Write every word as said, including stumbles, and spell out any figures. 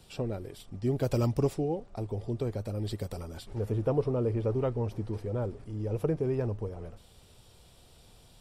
sonales de un catalán prófugo al conjunto de catalanes y catalanas. Necesitamos una legislatura constitucional y al frente de ella no puede haber.